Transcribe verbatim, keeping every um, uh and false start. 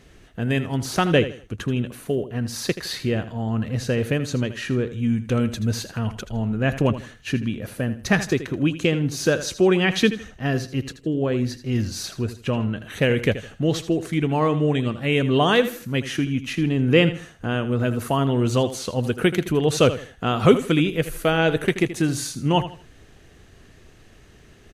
And then on Sunday between four and six here on S A F M, so make sure you don't miss out on that one. Should be a fantastic weekend's uh, sporting action, as it always is with John Gericke. More sport for you tomorrow morning on A M Live. Make sure you tune in then. Uh, we'll have the final results of the cricket. We'll also, uh, hopefully, if uh, the cricket is not